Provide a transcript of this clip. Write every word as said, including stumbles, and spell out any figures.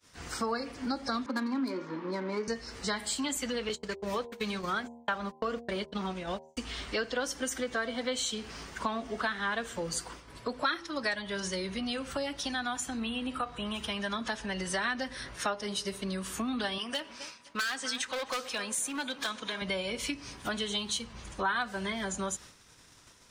foi no tampo da minha mesa. Minha mesa já tinha sido revestida com outro vinil antes, estava no couro preto no home office. Eu trouxe para o escritório e revesti com o Carrara fosco. O quarto lugar onde eu usei o vinil foi aqui na nossa mini copinha, que ainda não está finalizada, falta a gente definir o fundo ainda, mas a gente colocou aqui ó, em cima do tampo do M D F, onde a gente lava, né, as nossas